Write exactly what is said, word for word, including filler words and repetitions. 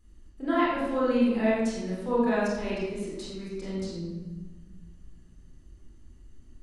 The night before leaving Overton, the four girls paid a visit to Ruth Denton.